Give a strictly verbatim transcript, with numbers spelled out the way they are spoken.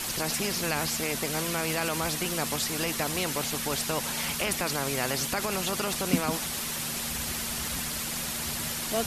nuestras islas eh, tengan una vida lo más digna posible y también, por supuesto, estas Navidades. Está con nosotros Toni Bauz.